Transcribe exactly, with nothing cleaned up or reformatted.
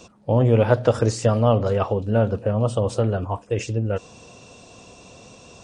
Ona görə hətta xristianlar da, yəhudilər də Peyğəmbər sallallahu əleyhi və səlləm haqqında eşidiblər.